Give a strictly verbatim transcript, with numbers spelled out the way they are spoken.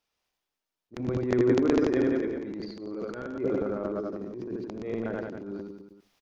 Ni mu gihe buri wese yemerewe kuyisura kandi agahabwa serivisi kimwe nta kiguzi.